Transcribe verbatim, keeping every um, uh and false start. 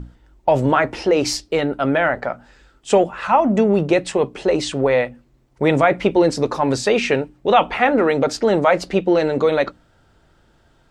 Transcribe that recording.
of my place in America. So how do we get to a place where we invite people into the conversation without pandering, but still invites people in and going like,